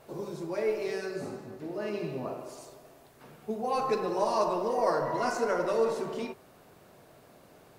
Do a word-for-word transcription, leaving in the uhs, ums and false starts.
whose way is blameless, who walk in the law of the Lord. Blessed are those who keep